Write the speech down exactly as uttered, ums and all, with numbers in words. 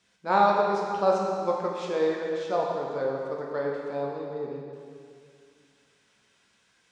Now there was a pleasant look of shade and shelter there for the great family meeting.